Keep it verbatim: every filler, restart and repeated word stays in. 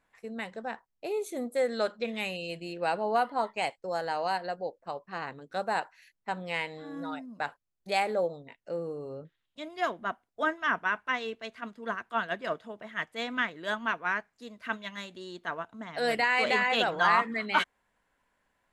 ขึ้นมาก็แบบเอ๊ะฉันจะลดยังไงดีวะเพราะว่าพอแก่ตัวแล้วอะระบบเผาผลาญมันก็แบบทำงานใช่น้อยแบบแย่ลงอะเอองั้นเดี๋ยวแบบอ้วนแบบว่าไปไปทำธุระก่อนแล้วเดี๋ยวโทรไปหาเจ้ใหม่เรื่องแบบว่ากินทำยังไงดีแต่ว่าแหมเออเหมือนได้ได้ตัวเองเก่แบบว่างเนาะ ใน